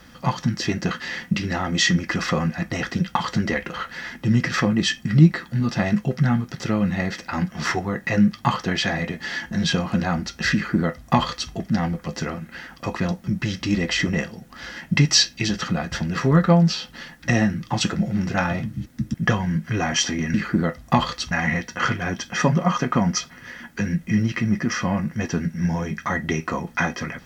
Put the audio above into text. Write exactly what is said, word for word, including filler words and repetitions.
achtentwintig dynamische microfoon uit negentien achtendertig. De microfoon is uniek omdat hij een opnamepatroon heeft aan voor- en achterzijde, een zogenaamd figuur acht opnamepatroon, ook wel bidirectioneel. Dit is het geluid van de voorkant en als ik hem omdraai, dan luister je in figuur acht naar het geluid van de achterkant. Een unieke microfoon met een mooi art deco uiterlijk.